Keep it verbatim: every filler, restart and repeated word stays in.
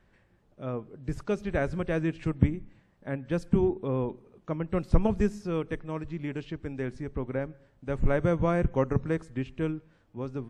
uh, discussed it as much as it should be. And just to uh, comment on some of this uh, technology leadership in the L C A program, the fly-by-wire, quadruplex, digital was the